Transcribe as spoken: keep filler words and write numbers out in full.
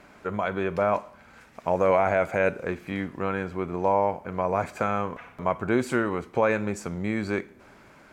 It might be about, although I have had a few run-ins with the law in my lifetime. My producer was playing me some music